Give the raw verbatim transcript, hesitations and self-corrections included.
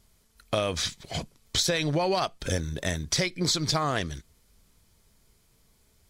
of saying, whoa up, and, and taking some time. And